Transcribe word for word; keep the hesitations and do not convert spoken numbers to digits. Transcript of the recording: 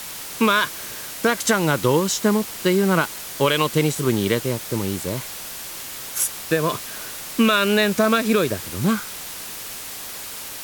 まあタクちゃんがどうしてもって言うなら俺のテニス部に入れてやってもいいぜ。つっても万年玉拾いだけどな。